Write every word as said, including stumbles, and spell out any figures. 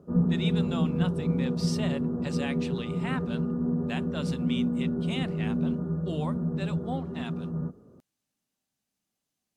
that even though nothing they've said has actually happened, that doesn't mean it can't happen or that it won't happen.